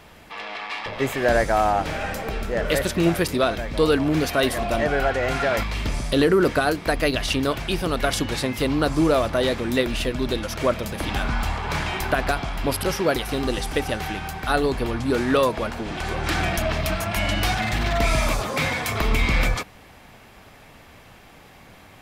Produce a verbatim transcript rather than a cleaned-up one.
Esto es como un festival, todo el mundo está disfrutando. El héroe local, Taka Higashino, hizo notar su presencia en una dura batalla con Levi Sherwood en los cuartos de final. Taka mostró su variación del Special Flip, algo que volvió loco al público.